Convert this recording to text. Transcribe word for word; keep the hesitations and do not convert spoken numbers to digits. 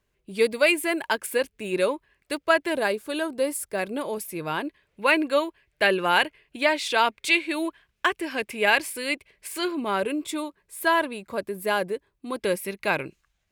یوٚدوے زن اکثر تیرو تہٕ پتہٕ رائفلو دٔسۍ کرنہٕ اوس یِوان، وۅں گوٚو تلوار یا شراپٕچہِ ہِوۍ اتھٕ ہتھیار سۭتۍ سٕہہ مارُن چھُ ساروےٕ کھۅتہٕ زیادٕ متٲثر کرُن۔